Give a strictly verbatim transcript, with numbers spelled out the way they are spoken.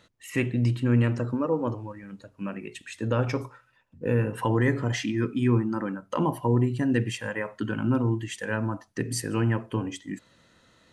Sürekli dikine oynayan takımlar olmadı Mourinho'nun takımları geçmişti. Daha çok e, favoriye karşı iyi, iyi oyunlar oynattı ama favoriyken de bir şeyler yaptığı dönemler oldu işte. Real Madrid'de bir sezon yaptı onu işte.